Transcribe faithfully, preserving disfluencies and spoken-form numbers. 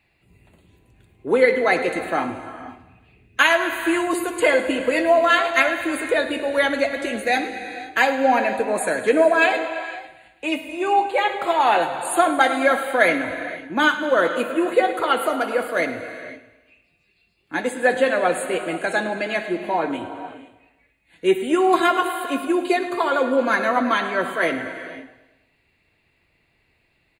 Where do I get it from? I refuse to tell people. You know why? I refuse to tell people where I'm going to get the things them. I want them to go search. You know why? If you can call somebody your friend, mark my word, if you can call somebody your friend, and this is a general statement because I know many of you call me. If you have a, if you can call a woman or a man your friend,